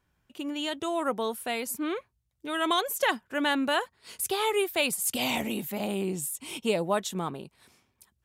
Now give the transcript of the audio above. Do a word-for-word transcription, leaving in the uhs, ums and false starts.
Making the adorable face, hmm? You're a monster, remember? Scary face, scary face. Here, watch Mommy.